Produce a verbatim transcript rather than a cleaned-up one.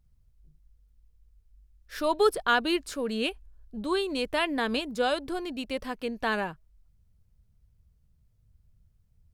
সবুজ আবির ছড়িয়ে দুই নেতার নামে জয়ধ্বনি দিতে থাকেন তাঁরা